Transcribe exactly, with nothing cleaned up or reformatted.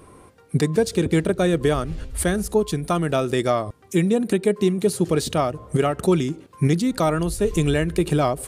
दिग्गज क्रिकेटर का यह बयान फैंस को चिंता में डाल देगा। इंडियन क्रिकेट टीम के सुपरस्टार विराट कोहली निजी कारणों से इंग्लैंड के खिलाफ